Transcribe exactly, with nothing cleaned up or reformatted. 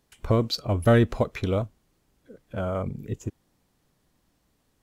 pubs are very popular. Um, it is